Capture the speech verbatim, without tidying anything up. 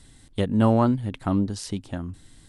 Yet no one had come to seek him.